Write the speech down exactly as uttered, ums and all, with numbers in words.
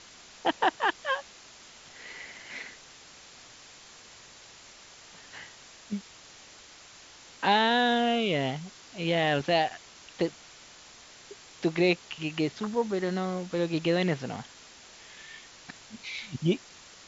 Ah, ya, ya, o sea, te- tú crees que, que supo, pero no, pero que quedó en eso nomás. Y,